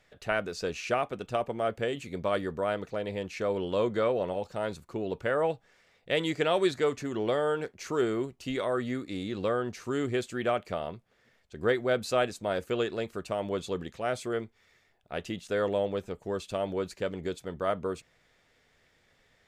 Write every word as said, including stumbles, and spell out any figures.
tab that says Shop at the top of my page. You can buy your Brion McClanahan Show logo on all kinds of cool apparel. And you can always go to Learn True, T R U E, learn true history dot com. It's a great website. It's my affiliate link for Tom Woods Liberty Classroom. I teach there along with, of course, Tom Woods, Kevin Gutzman, Brad Burst.